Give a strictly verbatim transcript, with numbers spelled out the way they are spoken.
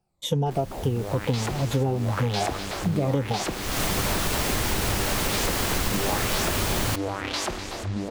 島だっていうことを味わうのでであれば